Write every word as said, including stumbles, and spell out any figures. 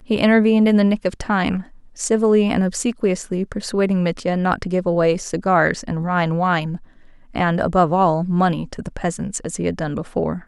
He intervened in the nick of time, civilly and obsequiously persuading Mitya not to give away cigars and Rhine wine, and, above all, money to the peasants as he had done before.